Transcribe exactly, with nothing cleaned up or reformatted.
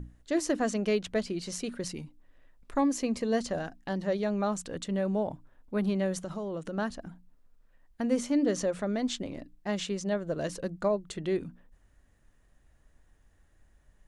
Joseph has engaged Betty to secrecy, promising to let her and her young master to know more when he knows the whole of the matter. And this hinders her from mentioning it, as she is nevertheless agog to do.